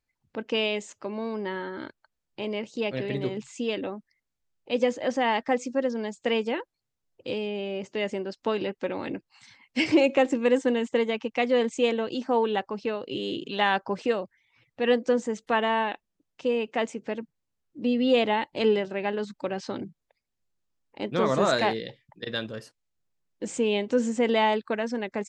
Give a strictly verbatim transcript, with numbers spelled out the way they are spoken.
porque es como una energía Un que viene espíritu. del cielo. Ellas, o sea, Calcifer es una estrella, eh, estoy haciendo spoiler, pero bueno. Calcifer es una estrella que cayó del cielo y Howl la cogió y la acogió. Pero entonces, para que Calcifer viviera, él le regaló su corazón. No me Entonces, acordaba Ca- de, de tanto eso. sí, entonces él le da el corazón a Calcifer